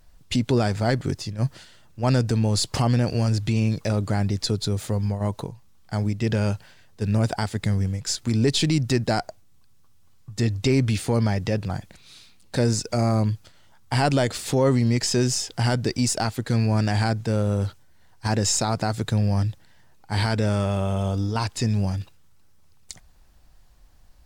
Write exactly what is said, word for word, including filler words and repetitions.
people I vibe with, you know. One of the most prominent ones being El Grande Toto from Morocco. And we did a the North African remix. We literally did that the day before my deadline. Because um, I had like four remixes. I had the East African one. I had the I had a South African one. I had a Latin one.